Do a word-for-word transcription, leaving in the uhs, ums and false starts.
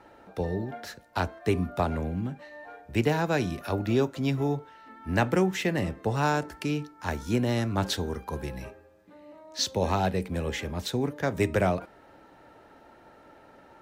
Pout a Tympanum vydávají audioknihu Nabroušené pohádky a jiné macourkoviny. Z pohádek Miloše Macourka vybral